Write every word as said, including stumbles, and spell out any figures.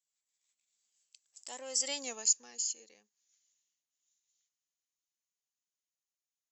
второе зрение восьмая серия